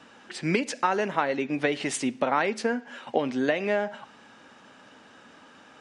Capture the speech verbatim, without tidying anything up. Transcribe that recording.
mit allen Heiligen, welches die Breite und Länge